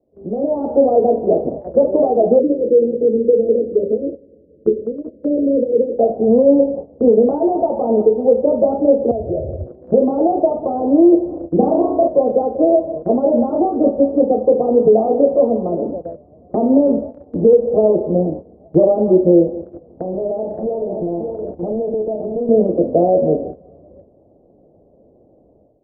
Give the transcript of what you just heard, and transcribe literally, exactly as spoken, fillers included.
मैंने आपको वायदा किया था, सबको वायदा जो भी मिलते मिलते वायदा किया था कि मैं वायदा करती हूँ कि हिमालय का पानी, क्योंकि वो शब्द आपने इस्तेमाल किया, हिमालय का पानी नागों तक पहुँचा के हमारे नागौर डिस्ट्रिक्ट में सबको पानी पिलाओगे तो हम मानेंगे। हमने जोश था उसमें, जवान भी थे, हमने राज किया नहीं था, हमने देखा नहीं हो सकता है।